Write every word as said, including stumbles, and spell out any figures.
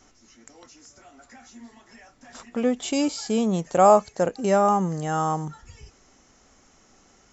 включи синий трактор и ам ням